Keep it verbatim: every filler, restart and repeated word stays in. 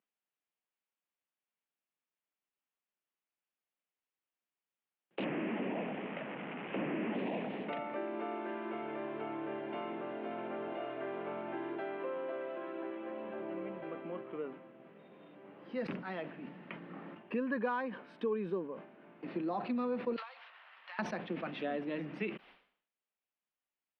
But more cruel. Yes, I agree. Kill the guy, story's over. If you lock him away for life, that's actual punishment. Guys, guys, see.